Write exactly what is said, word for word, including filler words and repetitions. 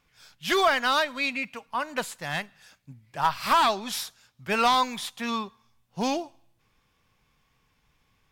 You and I, we need to understand the house belongs to who?